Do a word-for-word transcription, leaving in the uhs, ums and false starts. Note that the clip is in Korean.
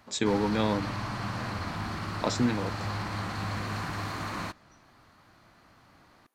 같이 먹으면 맛있는 것 같아요.